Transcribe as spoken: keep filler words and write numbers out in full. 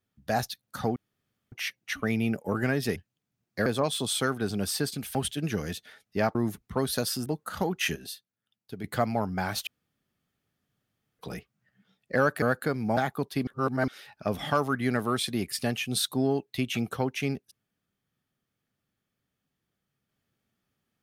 Best Coach Training Organization. Eric has also served as an assistant. Most enjoys the approve processes of coaches to become more masterly. Erica, Erica, faculty member of Harvard University Extension School, teaching coaching